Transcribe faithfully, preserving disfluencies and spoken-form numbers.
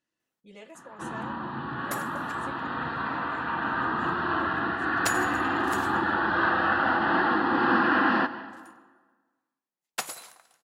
Il est responsable de la politique